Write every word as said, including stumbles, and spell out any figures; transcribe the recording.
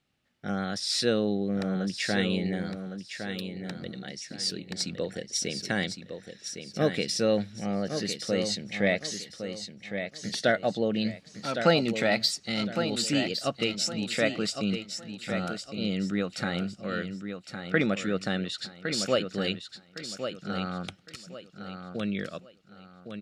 Uh, so uh, let me try and uh, let me try and uh, minimize these so you can see both at the same time. Okay, so uh, let's just play some tracks. Just play some tracks and start uploading, uh, playing new tracks, and we'll see it updates the track listing uh, in real time, or in real time, pretty much real time. There's pretty much slight delay, slight delay when you're up.